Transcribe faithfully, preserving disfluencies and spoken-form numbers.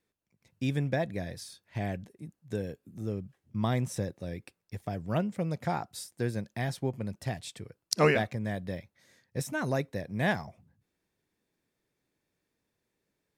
even bad guys had the the mindset like, if I run from the cops, there's an ass whooping attached to it. Oh yeah. Back in that day, it's not like that now.